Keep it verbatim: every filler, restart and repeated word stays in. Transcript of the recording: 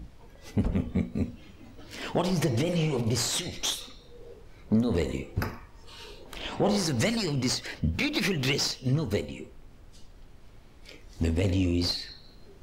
What is the value of this suit? No value. What is the value of this beautiful dress? No value. The value is